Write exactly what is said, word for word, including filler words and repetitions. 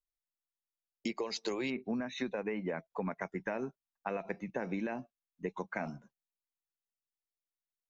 I construí una ciutadella com a capital a la petita vila de Kokand.